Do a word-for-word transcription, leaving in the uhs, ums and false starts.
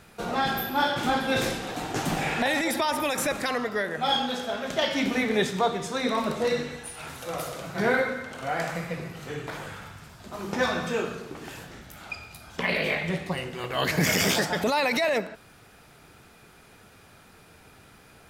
Not, not, not this. Anything's possible except Conor McGregor. Not in this time. This guy keep leaving this fucking sleeve. I'm gonna take it. You heard? Alright. I'm gonna kill him too. Yeah, yeah, yeah. Just playing, little dog. Delilah, get him.